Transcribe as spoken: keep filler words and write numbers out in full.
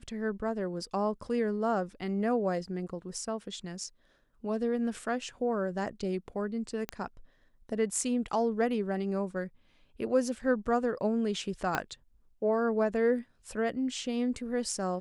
to her brother was all clear love, and nowise mingled with selfishness, whether in the fresh horror that day poured into the cup that had seemed already running over, it was of her brother only she thought, or whether, threatened shame to herself